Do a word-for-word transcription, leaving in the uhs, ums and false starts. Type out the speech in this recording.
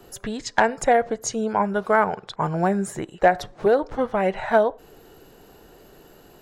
speech and therapy team on the ground on Wednesday that will provide help